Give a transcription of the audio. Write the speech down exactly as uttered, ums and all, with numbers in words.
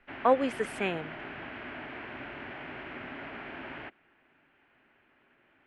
always the same.